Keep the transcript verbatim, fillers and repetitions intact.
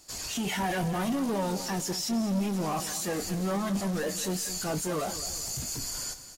He had a minor role as a senior naval officer in Roland Emmerich's Godzilla.